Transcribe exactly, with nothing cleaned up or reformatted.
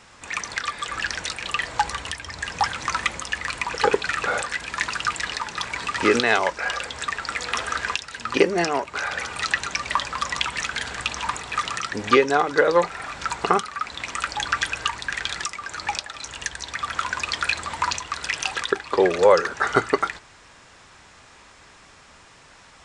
Getting out. Getting out. Getting out, Drizzle? Huh? Pretty cold water.